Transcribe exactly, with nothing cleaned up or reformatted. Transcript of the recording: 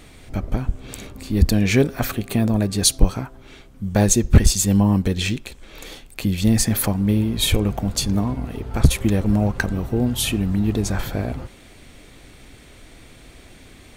papa, qui est un jeune Africain dans la diaspora, basé précisément en Belgique, qui vient s'informer sur le continent et particulièrement au Cameroun sur le milieu des affaires.